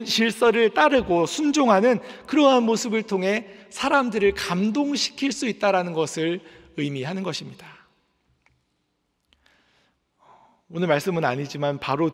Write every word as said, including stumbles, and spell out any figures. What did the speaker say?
질서를 따르고 순종하는 그러한 모습을 통해 사람들을 감동시킬 수 있다는 것을 의미하는 것입니다. 오늘 말씀은 아니지만 바로